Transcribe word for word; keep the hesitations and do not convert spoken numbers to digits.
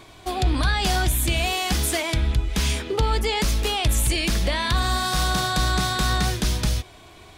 Мое сердце будет петь всегда.